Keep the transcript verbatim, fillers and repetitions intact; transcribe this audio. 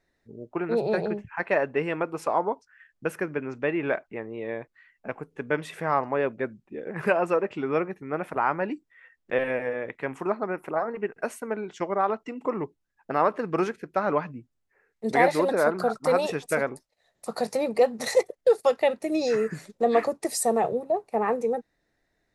وكل م- الناس بتحكي م- م. وتتحكى قد ايه هي ماده صعبه. بس كانت بالنسبه لي لا يعني، آه، انا كنت بمشي فيها على الميه بجد يعني. عايز اقول لك لدرجه ان انا في العملي، آه، كان المفروض احنا في العملي بنقسم الشغل على التيم كله. انا عملت البروجكت بتاعها لوحدي انت بجد، عارف وقلت انك للعيال ما ما حدش فكرتني فك... هيشتغل. فكرتني بجد. فكرتني لما كنت في سنة أولى كان عندي مادة